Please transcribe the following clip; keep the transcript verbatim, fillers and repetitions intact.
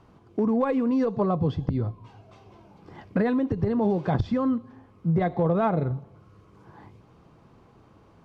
Uruguay unido por la positiva. Realmente tenemos vocación de acordar